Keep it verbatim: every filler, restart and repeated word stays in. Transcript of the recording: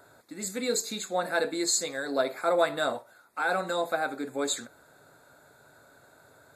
Do these videos teach one how to be a singer? Like, how do I know? I don't know if I have a good voice or not.